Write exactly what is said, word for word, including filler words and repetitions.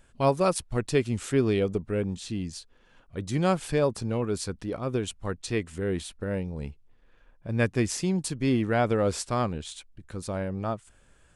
While thus partaking freely of the bread and cheese, I do not fail to notice that the others partake very sparingly, and that they seem to be rather astonished because I am not